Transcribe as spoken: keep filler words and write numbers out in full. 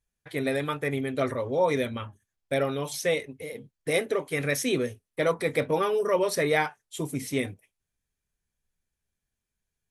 quien le dé mantenimiento al robot y demás. Pero no sé, eh, dentro quien recibe, creo que que pongan un robot sería suficiente.